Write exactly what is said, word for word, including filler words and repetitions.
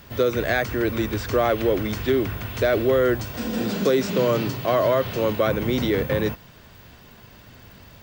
Doesn't accurately describe what we do. That word is placed on our art form by the media, and it